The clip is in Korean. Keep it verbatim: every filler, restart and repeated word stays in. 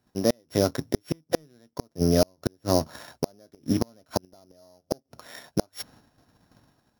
근데 제가 그때 실패를 했거든요. 그래서 만약에 이번에 간다면 꼭 낚시